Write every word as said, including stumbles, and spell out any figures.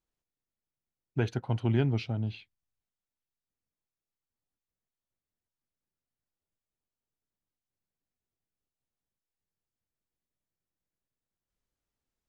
Schlechter kontrollieren wahrscheinlich.